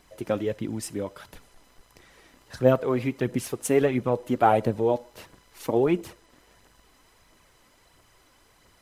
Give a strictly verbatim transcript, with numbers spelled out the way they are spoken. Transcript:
Liebe auswirkt. Ich werde euch heute etwas erzählen über die beiden Worte Freude